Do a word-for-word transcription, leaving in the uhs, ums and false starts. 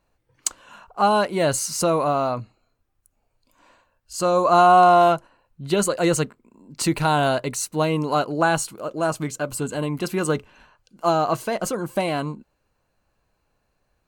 Uh, yes. So, uh, so, uh, just like, I guess, like, to kind of explain like, last, last week's episode's ending, just because, like, uh, a, fa- a certain fan